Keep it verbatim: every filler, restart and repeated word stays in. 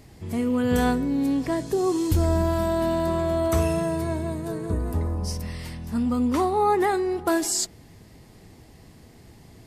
ay walang katumbas ang bango ng Pasko.